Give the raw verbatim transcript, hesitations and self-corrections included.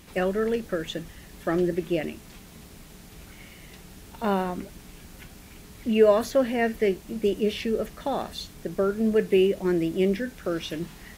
elderly person from the beginning. Um, you also have the, the issue of cost. The burden would be on the injured person